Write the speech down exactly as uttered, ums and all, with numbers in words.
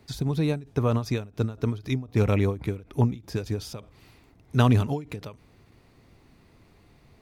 semmoisen jännittävän asian, että nämä tämmöiset immateriaalioikeudet on itse asiassa, nämä on ihan oikeita